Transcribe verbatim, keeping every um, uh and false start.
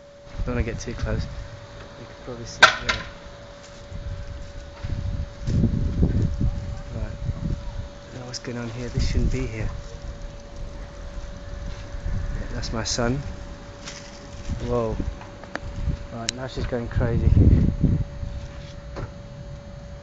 Don't want to get too close. You can probably see it there. Right. I don't know what's going on here. This shouldn't be here. Yeah, that's my son. Whoa. Right, now she's going crazy.